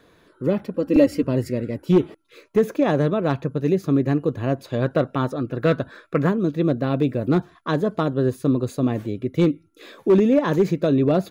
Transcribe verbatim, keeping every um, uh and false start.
राष्ट्रपतिलाई सिफारिस गरेका थिए। त्यसकै आधारमा राष्ट्रपतिले संविधानको धारा छयहत्तर पाँच अन्तर्गत प्रधानमन्त्रीमा दाबी गर्न आज पाँच बजेसम्मको समय दिएकी थिइन्। ओलीले आजै शीतल निवास